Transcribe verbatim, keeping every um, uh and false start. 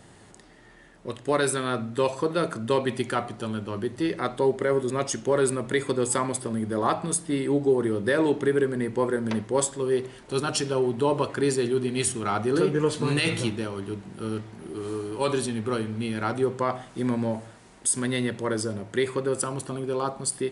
od poreza na dohodak, dobiti kapitalne dobiti, a to u prevodu znači porez na prihode od samostalnih delatnosti, ugovori o delu, privremeni i povremeni poslovi. To znači da u doba krize ljudi nisu radili, neki deo ljudi, određeni broj nije radio, pa imamo smanjenje poreza na prihode od samostalnih delatnosti,